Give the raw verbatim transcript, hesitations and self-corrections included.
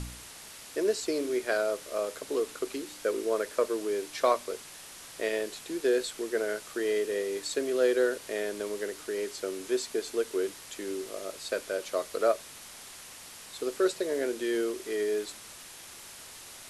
In this scene we have a couple of cookies that we want to cover with chocolate. And to do this, we're going to create a simulator, and then we're going to create some viscous liquid to uh, set that chocolate up. So the first thing I'm going to do is